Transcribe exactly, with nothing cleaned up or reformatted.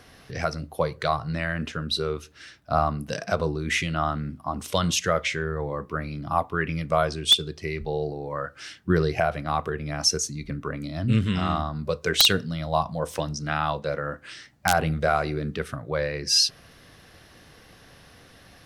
It hasn't quite gotten there in terms of um, the evolution on on fund structure or bringing operating advisors to the table or really having operating assets that you can bring in. Mm-hmm. Um, but there's certainly a lot more funds now that are adding value in different ways.